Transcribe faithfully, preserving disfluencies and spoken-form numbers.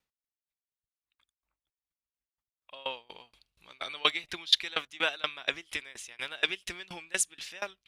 اه، ما انا أنا واجهت مشكلة في دي بقى لما قابلت ناس، يعني انا قابلت منهم ناس بالفعل